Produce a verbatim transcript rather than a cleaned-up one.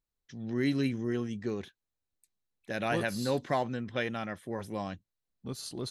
really, really good that I let's, have no problem in playing on our fourth line. Let's let's